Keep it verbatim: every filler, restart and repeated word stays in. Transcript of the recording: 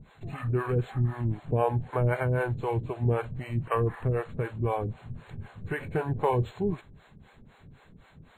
The rescue. Pump my hands, also my feet are perfect blood. Friction cause food.